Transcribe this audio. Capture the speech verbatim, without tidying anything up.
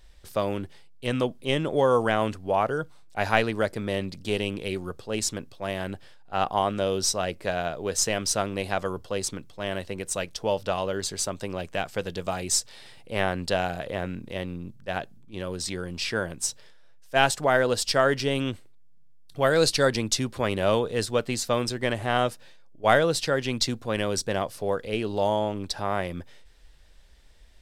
phone in the in or around water, I highly recommend getting a replacement plan uh, on those. Like uh, with Samsung, they have a replacement plan. I think it's like twelve dollars or something like that for the device, and uh, and and that you know is your insurance. Fast wireless charging, wireless charging two point oh is what these phones are going to have. Wireless charging two point oh has been out for a long time.